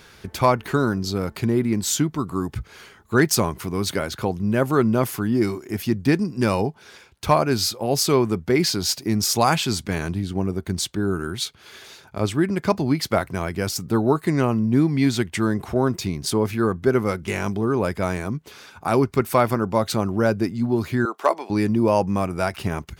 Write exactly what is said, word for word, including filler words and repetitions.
Todd Kearns, a Canadian supergroup. Great song for those guys called Never Enough for You. If you didn't know, Todd is also the bassist in Slash's band. He's one of the conspirators. I was reading a couple weeks back now, I guess, that they're working on new music during quarantine. So if you're a bit of a gambler like I am, I would put five hundred bucks on red that you will hear probably a new album out of that camp